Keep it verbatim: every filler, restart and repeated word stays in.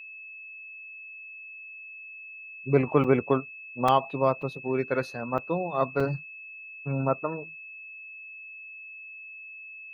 बिल्कुल बिल्कुल, मैं आपकी बातों से पूरी तरह सहमत हूँ। अब मतलब